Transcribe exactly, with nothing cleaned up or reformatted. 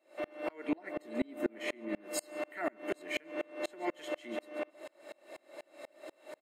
I would like to leave the machine in its current position, so I'll just cheat.